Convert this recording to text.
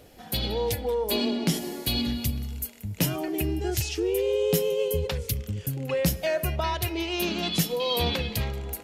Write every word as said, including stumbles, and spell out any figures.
Oh, oh. Down in the streets where everybody meets, oh.